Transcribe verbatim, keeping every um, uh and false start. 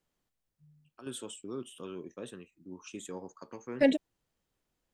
Alles, was du willst. Also, ich weiß ja nicht, du stehst ja auch auf Kartoffeln. Könnte